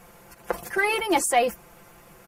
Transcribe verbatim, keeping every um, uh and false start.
Creating a safe